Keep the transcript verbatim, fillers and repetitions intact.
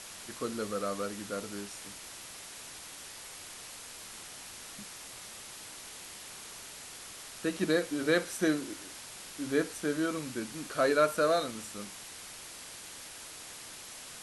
Nicole'le beraber gider diyorsun. Peki rap, rap, sev, rap seviyorum dedin. Kayra sever misin?